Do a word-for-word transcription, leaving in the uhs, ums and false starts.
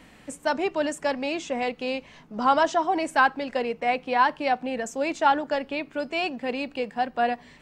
सभी पुलिसकर्मी शहर के भामाशाहों ने साथ मिलकर ये तय किया कि अपनी रसोई चालू करके प्रत्येक गरीब के घर पर